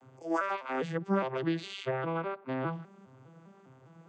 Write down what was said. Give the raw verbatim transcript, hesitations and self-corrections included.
Well, I should probably be shut up now.